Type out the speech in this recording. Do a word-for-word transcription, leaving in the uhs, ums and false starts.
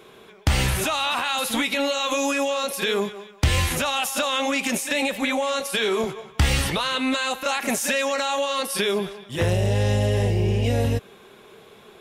It's our house, we can love who we want to. It's our song, we can sing if we want to. It's my mouth, I can say what I want to. Yeah, yeah.